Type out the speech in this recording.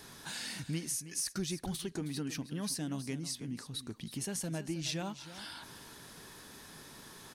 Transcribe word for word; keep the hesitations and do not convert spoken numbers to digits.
Mais ce que j'ai construit comme vision du champignon, c'est un organisme microscopique. Et ça, ça m'a déjà